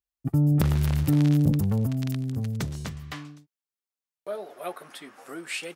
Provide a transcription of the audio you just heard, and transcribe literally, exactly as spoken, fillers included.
Well, welcome to Brew Shed